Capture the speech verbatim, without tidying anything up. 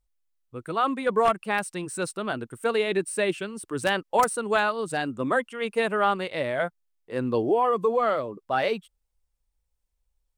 The Columbia Broadcasting System and its affiliated stations present Orson Welles and the Mercury Kid are on the air in The War of the World by H.